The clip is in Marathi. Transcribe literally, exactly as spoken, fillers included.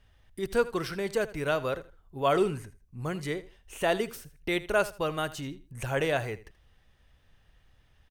इथं कृष्णेच्या तीरावर वाळुंज म्हणजे सॅलिक्स टेट्रास्पर्माची झाडे आहेत.